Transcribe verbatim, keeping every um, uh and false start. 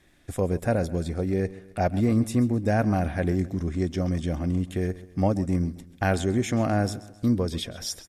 متفاوت‌تر از بازی‌های قبلی این تیم بود در مرحله گروهی جام جهانی که ما دیدیم. ارزیابی شما از این بازی چه است؟